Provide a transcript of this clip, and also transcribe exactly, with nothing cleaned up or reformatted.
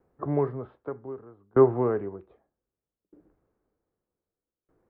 Как можно с тобой разговаривать?